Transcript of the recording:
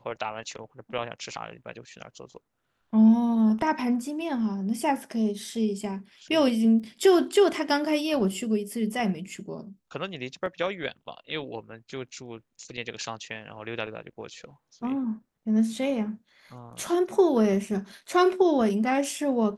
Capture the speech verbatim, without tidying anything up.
或者打完球或者不知道想吃啥，一般就去那儿坐坐。哦，大盘鸡面哈，那下次可以试一下，因为我已经就就他刚开业，我去过一次，就再也没去过了。可能你离这边儿比较远吧，因为我们就住附近这个商圈，然后溜达溜达就过去了，所以哦，原来是这样。嗯。川铺我也是，川铺我应该是我